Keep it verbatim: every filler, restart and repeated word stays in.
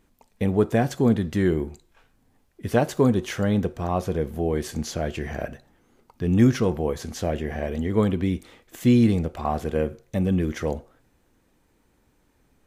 And what that's going to do is that's going to train the positive voice inside your head, the neutral voice inside your head, and you're going to be feeding the positive and the neutral.